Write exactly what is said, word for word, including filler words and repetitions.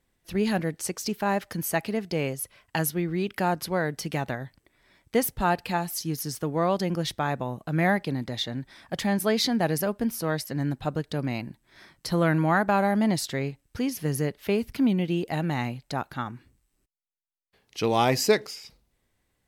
three hundred sixty-five consecutive days as we read God's Word together. This podcast uses the World English Bible, American Edition, a translation that is open source and in the public domain. To learn more about our ministry, please visit faith community m a dot com. July sixth.